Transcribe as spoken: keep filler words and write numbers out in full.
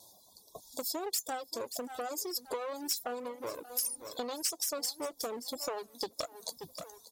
The film's title comprises Golan's final words, an unsuccessful attempt to hold the dot.